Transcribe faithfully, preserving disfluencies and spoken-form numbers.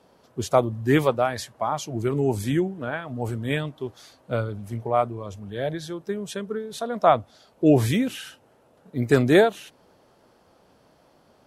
o Estado deva dar esse passo. O governo ouviu, né, um movimento uh, vinculado às mulheres, e eu tenho sempre salientado. Ouvir, entender,